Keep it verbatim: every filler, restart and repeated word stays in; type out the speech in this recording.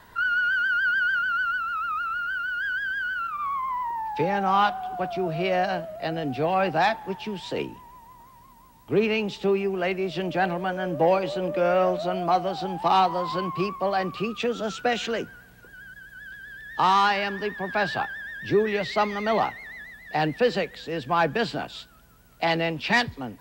Fear not what you hear, and enjoy that which you see. Greetings to you, ladies and gentlemen, and boys and girls, and mothers and fathers, and people and teachers especially. I am the professor, Julius Sumner Miller, and physics is my business, and enchantment